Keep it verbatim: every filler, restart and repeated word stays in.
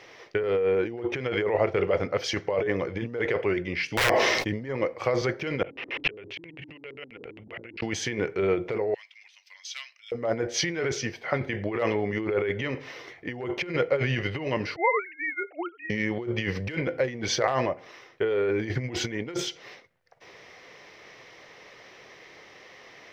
يمكن هذه روح تربعة أفسي بارين دي الميركاتو يجين شتوا يمين خازا كن شوي سين تلعو لما نتسين رسيف تحنتي بولان وميورا راجين يمكن هذه يفذو مشو يودي في جن أي نسعة يثمو سنينس